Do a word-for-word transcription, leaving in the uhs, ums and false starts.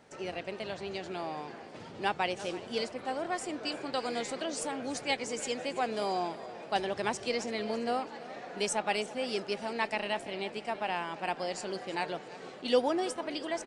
Y de repente los niños no, no aparecen. Y el espectador va a sentir junto con nosotros esa angustia que se siente cuando, cuando lo que más quieres en el mundo desaparece y empieza una carrera frenética para, para poder solucionarlo. Y lo bueno de esta película es